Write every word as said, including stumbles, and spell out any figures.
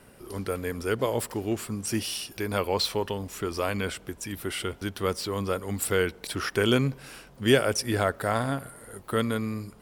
Unternehmen selber aufgerufen, sich den Herausforderungen für seine spezifische Situation, sein Umfeld zu stellen. Wir als I H K können